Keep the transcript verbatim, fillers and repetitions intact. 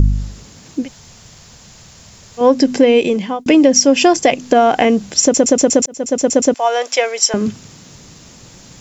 role to play in helping the social sector and volunteerism.